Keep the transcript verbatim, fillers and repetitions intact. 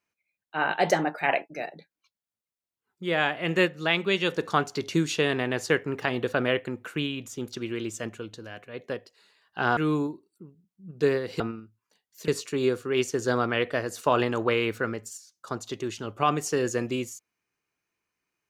uh, a democratic good. Yeah, and the language of the Constitution and a certain kind of American creed seems to be really central to that, right? That uh, through the um, history of racism, America has fallen away from its constitutional promises, and these